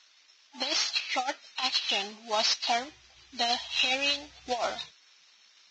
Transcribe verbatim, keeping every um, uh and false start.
This short action was termed the Herring War.